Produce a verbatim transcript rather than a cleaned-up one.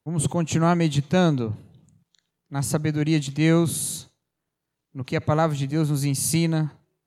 Vamos continuar meditando na sabedoria de Deus, no que a palavra de Deus nos ensina